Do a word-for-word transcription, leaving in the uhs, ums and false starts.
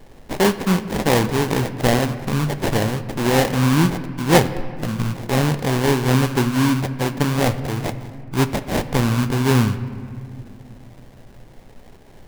Patient soldiers are stabbed in the chest where a noose wrist had been thrown over one of the League's open vessels, which stained the room.